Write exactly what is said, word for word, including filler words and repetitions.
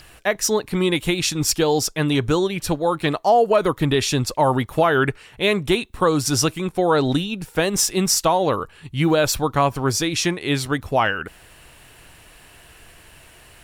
Excellent communication skills and the ability to work in all weather conditions are required, and Gate Pros is looking for a lead fence installer. U S work authorization is required.